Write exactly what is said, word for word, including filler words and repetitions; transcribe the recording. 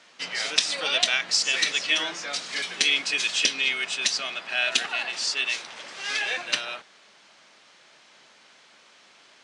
So this is for the back step of the kiln, leading to the chimney, which is on the pad where Danny's sitting. And, uh,